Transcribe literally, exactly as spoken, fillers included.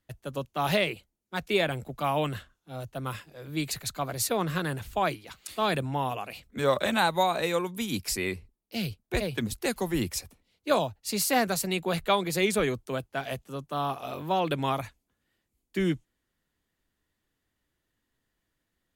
että tota, hei, mä tiedän kuka on ö, tämä viiksikäs kaveri. Se on hänen faija, taidemaalari. Joo, enää vaan ei ollut viiksiä. Ei, pettymys, ei. Teko viikset. Joo, siis sehän tässä niinku ehkä onkin se iso juttu, että, että tota, Valdemar tyyppi